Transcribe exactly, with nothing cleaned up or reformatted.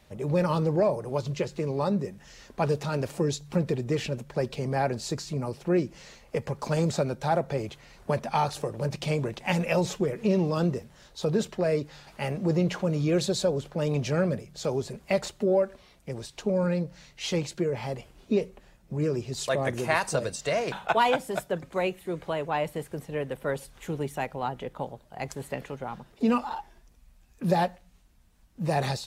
It went on the road. It wasn't just in London. By the time the first printed edition of the play came out in sixteen oh three, it proclaims on the title page, went to Oxford, went to Cambridge, and elsewhere in London. So this play, and within twenty years or so, was playing in Germany. So it was an export, it was touring. Shakespeare had hit really his stride. Like the Cats of its day. Why is this the breakthrough play? Why is this considered the first truly psychological existential drama? You know, that, that has